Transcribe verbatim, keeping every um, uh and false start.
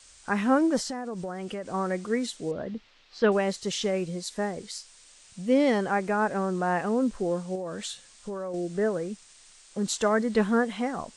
I hung the saddle blanket on a greasewood so as to shade his face. Then I got on my own poor horse, poor old Billy, and started to hunt help.